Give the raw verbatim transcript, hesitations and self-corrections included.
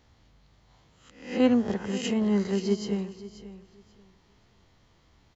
фильм приключения для детей